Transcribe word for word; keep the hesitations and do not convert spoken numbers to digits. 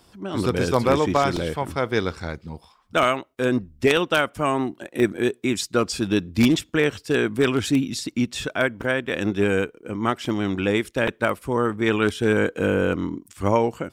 Dus dat is dan wel op basis leven. van vrijwilligheid nog? Nou, een deel daarvan is dat ze de dienstplicht uh, willen ze iets, iets uitbreiden en de uh, maximumleeftijd daarvoor willen ze um, verhogen.